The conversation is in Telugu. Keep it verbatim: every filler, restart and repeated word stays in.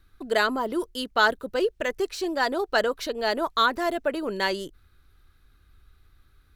గ్రామాలు ఈ పార్కుపై ప్రత్యక్షంగానో, పరోక్షంగానో ఆధారపడి ఉన్నాయి.